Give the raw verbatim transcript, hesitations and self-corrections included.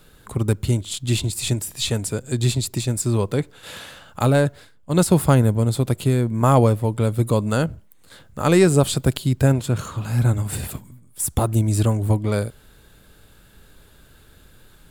kurde pięć, dziesięć tysięcy tysięcy, dziesięć tysięcy złotych, ale one są fajne, bo one są takie małe w ogóle, wygodne, no ale jest zawsze taki ten, że cholera, no spadnie mi z rąk w ogóle.